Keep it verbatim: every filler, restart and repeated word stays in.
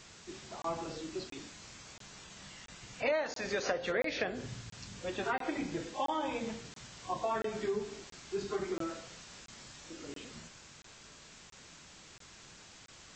R plus U plus P. S is your saturation, which is actually defined according to this particular equation.